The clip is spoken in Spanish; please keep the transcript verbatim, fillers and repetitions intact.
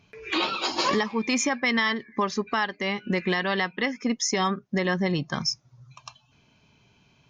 La justicia penal, por su parte, declaró la prescripción de los delitos.